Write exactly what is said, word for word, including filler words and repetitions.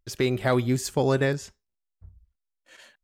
Just being how useful it is.